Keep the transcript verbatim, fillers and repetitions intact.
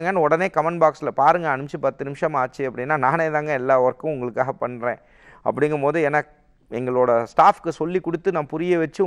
உடனே கமெண்ட் பாக்ஸில் பாருங்கள் அனுப்பிச்சு பத்து நிமிஷம் ஆச்சு அப்படின்னா நானே தாங்க எல்லா ஒர்க்கும் உங்களுக்காக பண்ணுறேன் அப்படிங்கும் போது எனக்கு எங்களோட ஸ்டாஃப்க்கு சொல்லி கொடுத்து நான் புரிய வச்சு